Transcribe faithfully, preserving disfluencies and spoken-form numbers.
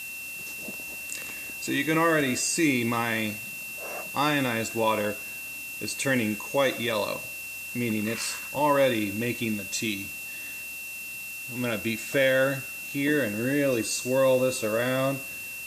So you can already see my ionized water is turning quite yellow, meaning it's already making the tea. I'm going to be fair here and really swirl this around